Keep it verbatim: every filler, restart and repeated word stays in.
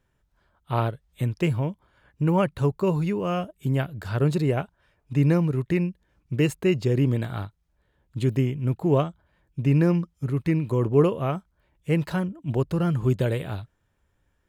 ᱟᱨ ᱮᱱᱛᱮᱦᱚᱸ ᱱᱚᱶᱟ ᱴᱷᱟᱹᱣᱠᱟᱹ ᱦᱩᱭᱩᱜᱼᱟ ᱤᱧᱟᱹᱜ ᱜᱷᱟᱨᱚᱸᱡᱽ ᱨᱮᱭᱟᱜ ᱫᱤᱱᱟᱹᱢ ᱨᱩᱴᱤᱱ ᱵᱮᱥᱛᱮ ᱡᱟᱹᱨᱤ ᱢᱮᱱᱟᱜᱼᱟ ᱾ ᱡᱩᱫᱤ ᱱᱩᱠᱩᱣᱟᱜ ᱫᱤᱱᱟᱹᱢ ᱨᱩᱴᱤᱱ ᱜᱚᱲᱵᱚᱲᱚᱜᱼᱟ, ᱮᱱᱠᱷᱟᱱ ᱵᱚᱛᱚᱨᱟᱱ ᱦᱩᱭ ᱫᱟᱲᱮᱭᱟᱜᱼᱟ ᱾